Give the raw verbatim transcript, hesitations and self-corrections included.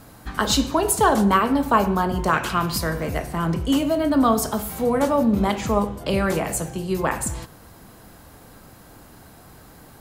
Uh, she points to a magnified money dot com survey that found even in the most affordable metro areas of the U S,